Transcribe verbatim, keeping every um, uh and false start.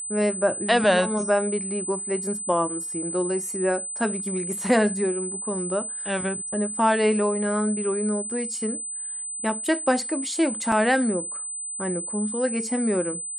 Ve ben üzgünüm ama Evet. ben bir League of Legends bağımlısıyım. Dolayısıyla tabii ki bilgisayar diyorum bu konuda. Evet. Hani fareyle oynanan bir oyun olduğu için yapacak başka bir şey yok. Çarem yok. Hani konsola geçemiyorum.